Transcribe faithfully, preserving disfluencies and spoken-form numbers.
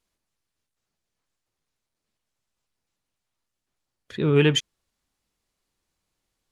Öyle bir